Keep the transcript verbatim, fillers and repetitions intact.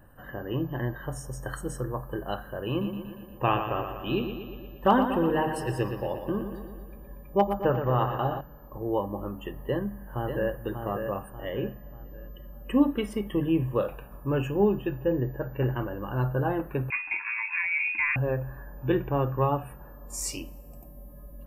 آخرين يعني تخصص تخصيص الوقت الآخرين. Paragraph D. Time to relax is important. وقت الراحة هو مهم جدا. هذا بالباراجراف A. Too busy to leave work. مشغول جدا لترك العمل، معناته لا يمكن بالباراجراف C.